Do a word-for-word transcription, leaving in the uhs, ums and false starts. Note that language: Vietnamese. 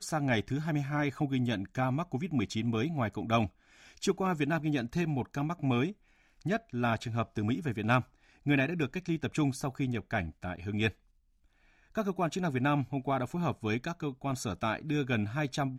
sang ngày thứ hai mươi hai không ghi nhận ca mắc covid mười chín mới ngoài cộng đồng. Chiều qua, Việt Nam ghi nhận thêm một ca mắc mới, nhất là trường hợp từ Mỹ về Việt Nam. Người này đã được cách ly tập trung sau khi nhập cảnh tại Hưng Yên. Các cơ quan chức năng Việt Nam hôm qua đã phối hợp với các cơ quan sở tại đưa gần hai trăm